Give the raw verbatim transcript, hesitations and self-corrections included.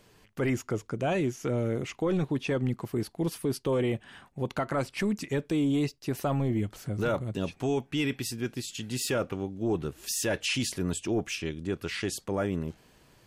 присказка, да, из э, школьных учебников и из курсов истории. Вот как раз чуть это и есть те самые вепсы. Да, по переписи две тысячи десятого года вся численность общая где-то шесть с половиной